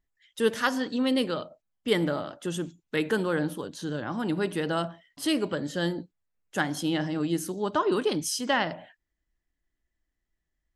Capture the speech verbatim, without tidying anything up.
就是它是因为那个变得就是被更多人所知的，然后你会觉得这个本身转型也很有意思。我倒有点期待